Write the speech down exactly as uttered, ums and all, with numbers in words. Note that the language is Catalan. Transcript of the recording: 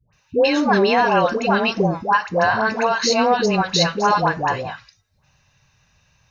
És una mida relativament compacta en relació amb les dimensions de la pantalla.